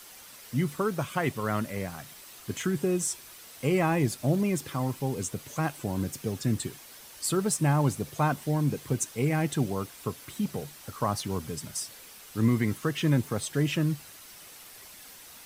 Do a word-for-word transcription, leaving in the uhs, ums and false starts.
You've heard the hype around A I. The truth is, A I is only as powerful as the platform it's built into. ServiceNow is the platform that puts A I to work for people across your business, removing friction and frustration,